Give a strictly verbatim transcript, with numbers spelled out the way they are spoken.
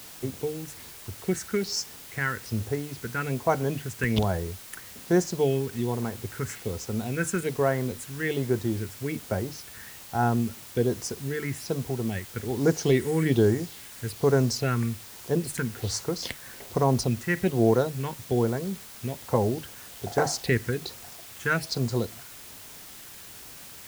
meatballs with couscous, carrots and peas, but done in quite an interesting way. First of all, you want to make the couscous, and, and this is a grain that's really good to use. It's wheat-based, um, but it's really simple to make. But all, literally all you do is put in some instant couscous, put on some tepid water, not boiling, not cold, but just tepid, just until it